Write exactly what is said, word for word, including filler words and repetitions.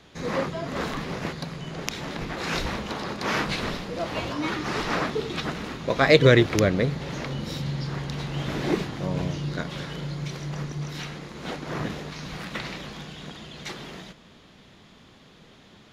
Pokoknya dua ribuan, Mei. Oh, Kak.